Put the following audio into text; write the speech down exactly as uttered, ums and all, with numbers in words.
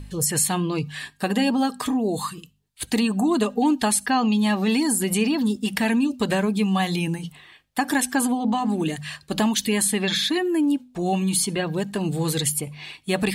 со мной, когда я была крохой. В три года он таскал меня в лес за деревней и кормил по дороге малиной. Так рассказывала бабуля, потому что я совершенно не помню себя в этом возрасте. Я